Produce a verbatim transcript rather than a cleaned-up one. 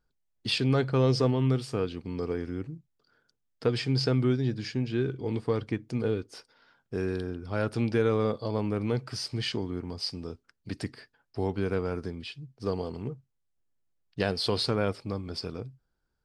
İşinden kalan zamanları sadece bunlara ayırıyorum. Tabii şimdi sen böyle deyince düşünce onu fark ettim. Evet. Ee, hayatımın diğer ala- alanlarından kısmış oluyorum aslında. Bir tık bu hobilere verdiğim için zamanımı. Yani sosyal hayatımdan mesela.